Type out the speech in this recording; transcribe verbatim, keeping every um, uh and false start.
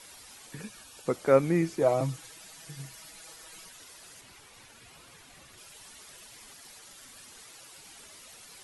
فكرنيش يا عم.